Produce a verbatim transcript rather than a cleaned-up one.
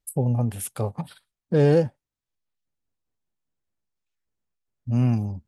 そうなんですか。えー、うん。